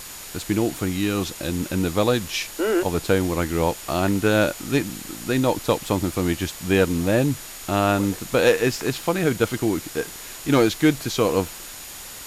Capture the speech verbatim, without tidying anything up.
It's been open for years in, in the village mm. of the town where I grew up, and uh, they they knocked up something for me just there and then. And but it's it's funny how difficult, it, you know. It's good to sort of